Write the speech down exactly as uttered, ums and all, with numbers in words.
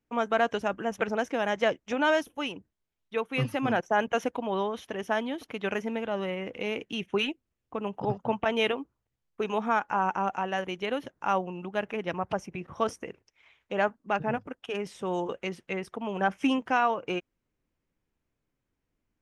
más barato, o sea, las personas que van allá. Yo una vez fui, yo fui en Ujú. Semana Santa hace como dos, tres años, que yo recién me gradué eh, y fui con un co- Ujú. compañero, fuimos a, a, a, a Ladrilleros a un lugar que se llama Pacific Hostel. Era bacano porque eso es, es como una finca, o, eh,